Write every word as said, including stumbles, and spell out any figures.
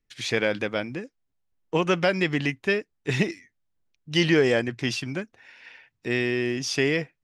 Düşmüş herhalde bende. O da benle birlikte geliyor yani peşimden. Ee, şeye